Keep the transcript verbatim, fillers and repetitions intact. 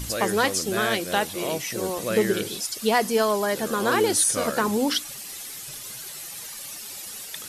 распознать на этапе еще до беременности. Я делала этот анализ, потому что